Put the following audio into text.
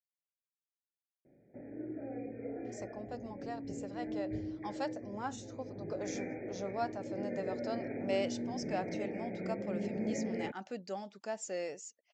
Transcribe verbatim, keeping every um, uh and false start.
C'est complètement clair. Puis c'est vrai que, en fait, moi, je trouve, donc je, je vois ta fenêtre d'Everton, mais je pense qu'actuellement, en tout cas pour le féminisme, on est un peu dans, en tout cas, c'est,